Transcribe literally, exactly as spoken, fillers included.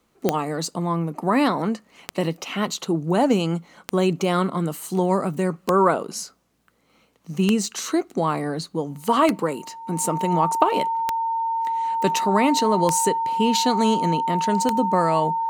wires along the ground that attach to webbing laid down on the floor of their burrows. These tripwires will vibrate when something walks by it. The tarantula will sit patiently in the entrance of the burrow,